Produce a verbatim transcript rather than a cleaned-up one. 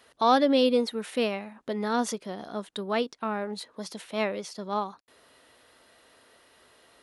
All the maidens were fair, but Nausicaa of the white arms was the fairest of all.